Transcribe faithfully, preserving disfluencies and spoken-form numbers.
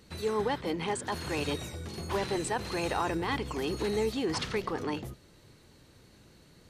Your weapon has upgraded. Weapons upgrade automatically when they're used frequently.